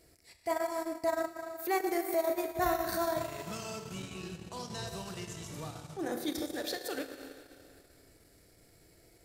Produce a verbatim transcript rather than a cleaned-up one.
Tam tam, flemme de faire des paroles. Mobile, en avant les histoires. On a un filtre Snapchat sur le...